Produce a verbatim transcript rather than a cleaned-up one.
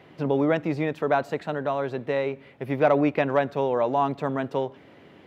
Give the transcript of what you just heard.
We rent these units for about six hundred dollars a day. If you've got a weekend rental or a long-term rental,